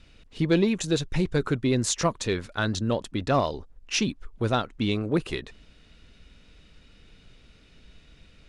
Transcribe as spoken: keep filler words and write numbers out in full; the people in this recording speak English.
He believed that a paper could be instructive and not be dull, cheap without being wicked.